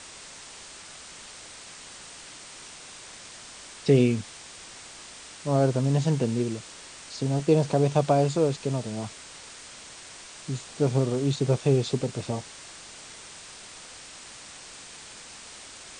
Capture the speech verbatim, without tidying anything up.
Sí, no, a ver, también es entendible. Si no tienes cabeza para eso, es que no te da. Y se te hace, hor- y se te hace súper pesado.